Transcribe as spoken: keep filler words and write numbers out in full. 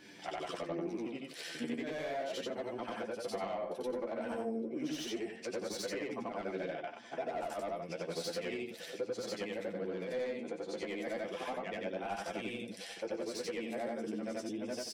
على خبر الموجود. في البداية شباب محمد سبعة أكتوبر أنه يشبه بدر السبعين محمد لا لا أفضل من بدر السبعين. بدر السبعين كان الوالدين، بدر السبعين كان الحرب يعني الآخرين، بدر السبعين كان النفس